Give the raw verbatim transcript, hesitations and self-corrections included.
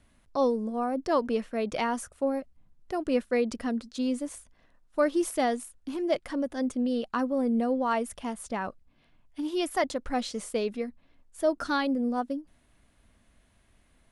Oh, Laura, don't be afraid to ask for it. Don't be afraid to come to Jesus. For he says, Him that cometh unto me I will in no wise cast out. And he is such a precious Savior, so kind and loving.